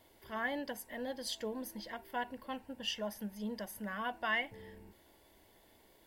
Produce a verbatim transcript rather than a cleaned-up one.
Freien das Ende des Sturmes nicht abwarten konnten, beschlossen sie, das nahe bei